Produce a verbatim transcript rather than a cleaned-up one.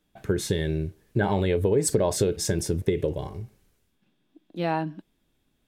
person not only a voice, but also a sense of they belong. Yeah.